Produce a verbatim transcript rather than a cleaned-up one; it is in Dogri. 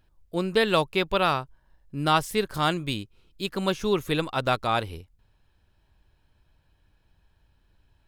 उं'दे लौह्‌के भ्राऽ नासिर खान बी इक मश्हूर फिल्म अदाकार हे।